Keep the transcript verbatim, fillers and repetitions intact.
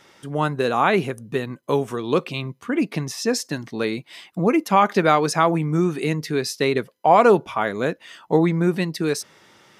one that I have been overlooking pretty consistently. And what he talked about was how we move into a state of autopilot, or we move into a